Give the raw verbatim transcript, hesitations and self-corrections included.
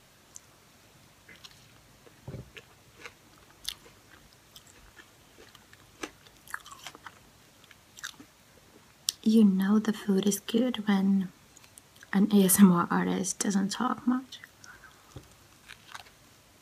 You know the food is good when an A S M R artist doesn't talk much.